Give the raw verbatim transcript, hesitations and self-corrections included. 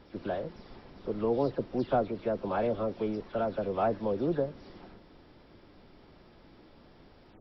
दिखलाए। तो लोगों से पूछा कि क्या तुम्हारे यहाँ कोई इस तरह का रिवायत मौजूद है।